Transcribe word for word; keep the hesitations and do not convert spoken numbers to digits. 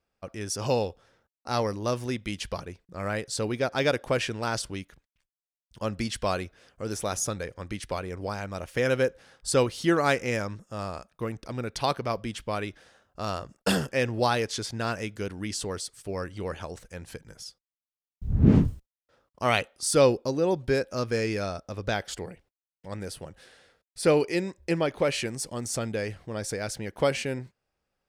is, oh, our lovely Beachbody. All right. So we got I got a question last week on Beachbody, or this last Sunday on Beachbody, and why I'm not a fan of it. So here I am uh, going, I'm going to talk about Beachbody um, and why it's just not a good resource for your health and fitness. All right. So a little bit of a, uh, of a backstory on this one. So in, in my questions on Sunday, when I say ask me a question,